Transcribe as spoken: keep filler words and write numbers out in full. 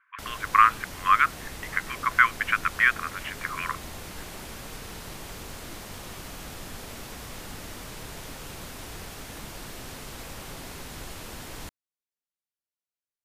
По този бранд си помагат и какво кафе обичат да пият различните хора.